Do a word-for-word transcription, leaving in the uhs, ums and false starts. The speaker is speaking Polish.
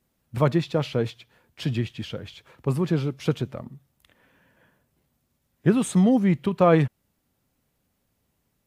dwadzieścia sześć, trzydzieści sześć. Pozwólcie, że przeczytam. Jezus mówi tutaj